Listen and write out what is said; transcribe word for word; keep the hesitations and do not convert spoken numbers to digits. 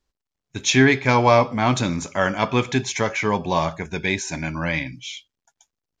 The Chiricahua Mountains are an uplifted structural block of the basin and range.